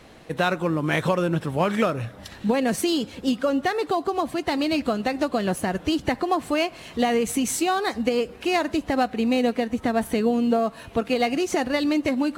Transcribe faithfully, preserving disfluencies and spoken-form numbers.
estar con lo mejor de nuestro folclore. Bueno, sí, y contame cómo, cómo fue también el contacto con los artistas, cómo fue la decisión de qué artista va primero, qué artista va segundo, porque la grilla realmente es muy